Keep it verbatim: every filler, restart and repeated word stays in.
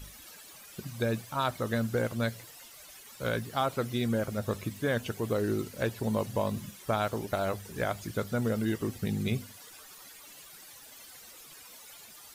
de egy átlag embernek, egy átlag gamernek, aki tényleg csak odaül egy hónapban pár órára játszik, tehát nem olyan őrült, mint mi,